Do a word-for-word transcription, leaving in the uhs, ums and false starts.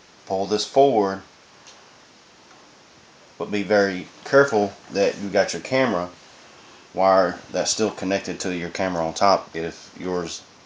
pull this forward, but be very careful that you got your camera wire that's still connected to your camera on top if yours